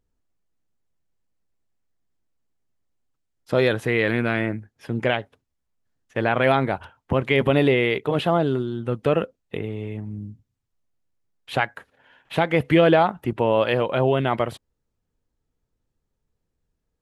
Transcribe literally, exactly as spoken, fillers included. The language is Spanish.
Sawyer, sí, el mío también. Es un crack. Se la rebanca. Porque ponele, ¿cómo se llama el doctor? Eh, Jack. Jack es piola, tipo, es, es buena persona.